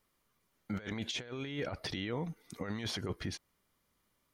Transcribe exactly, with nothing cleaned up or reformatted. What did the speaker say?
Vermicelli a trio or musical piece?